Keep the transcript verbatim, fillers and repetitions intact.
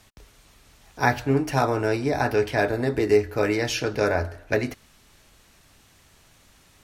اکنون توانایی ادا کردن بدهکاریش را دارد ولی